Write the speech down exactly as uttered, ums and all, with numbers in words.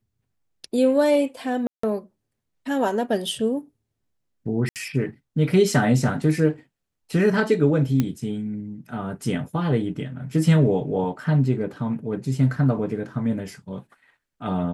因为他没有看完那本书。是，你可以想一想，就是其实他这个问题已经啊、呃简化了一点了。之前我我看这个汤，我之前看到过这个汤面的时候，